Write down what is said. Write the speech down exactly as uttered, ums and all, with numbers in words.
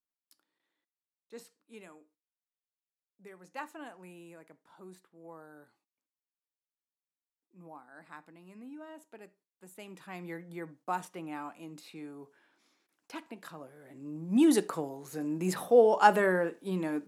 just, you know, there was definitely like a post-war noir happening in the U S, but at the same time, you're you're busting out into Technicolor and musicals and these whole other, you know,